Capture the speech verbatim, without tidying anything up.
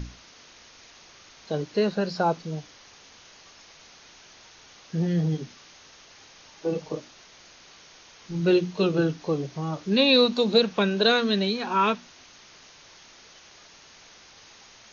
चलते फिर साथ में। हम्म हम्म। बिल्कुल बिल्कुल बिल्कुल। हाँ नहीं, वो तो फिर पंद्रह में नहीं आप।